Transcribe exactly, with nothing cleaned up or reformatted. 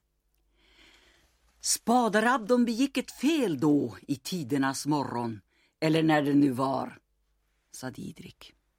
Spadarabdon begick ett fel då i tidernas morgon, eller när det nu var, sa Didrik.